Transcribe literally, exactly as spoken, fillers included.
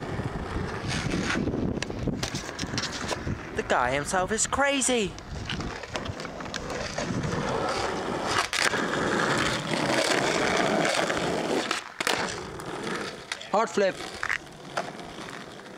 The guy himself is crazy. Hard flip.